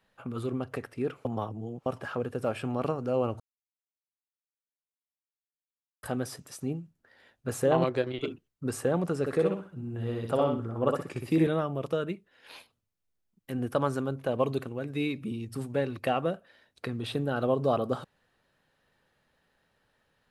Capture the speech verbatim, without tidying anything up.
بزور مكة كتير، أما عمرت حوالي تلاتة وعشرين مرة، ده وأنا خمس ست سنين. بس أنا اه، مت... جميل. بس أنا متذكره إن طبعا من المرات الكتير اللي أنا عمرتها دي، إن طبعا زي ما أنت برضو كان والدي بيطوف بيا الكعبة، كان بيشن على برضو على ظهر